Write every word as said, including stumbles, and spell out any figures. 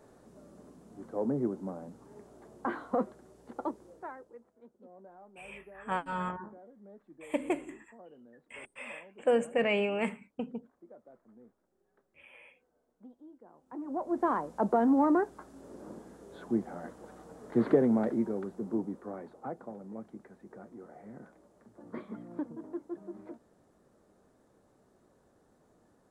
You told me he was mine. Oh, don't start with me. No, now, now you got to admit you did have a part in this. सोच तो रही हूँ मैं. He got that from me. The ego. I mean, what was I? A bun warmer? Sweetheart, his getting my ego was the booby prize. I call him lucky because he got your hair.